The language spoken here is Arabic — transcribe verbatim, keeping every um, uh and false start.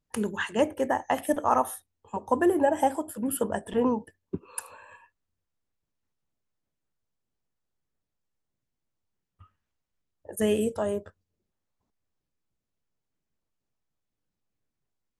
وحاجات كده اخر قرف، مقابل ان انا هاخد فلوس وابقى ترند. زي ايه طيب؟